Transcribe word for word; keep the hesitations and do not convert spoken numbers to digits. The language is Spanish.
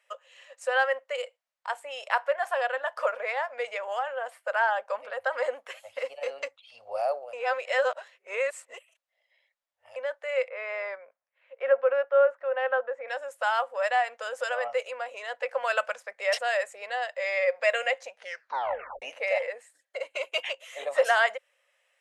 Solamente así, apenas agarré la correa, me llevó arrastrada completamente. Imagina de un chihuahua. Y a mí eso es... Imagínate, eh, y lo peor de todo es que una de las vecinas estaba afuera, entonces solamente no. imagínate como de la perspectiva de esa vecina, eh, ver a una chiquita que es... se la vaya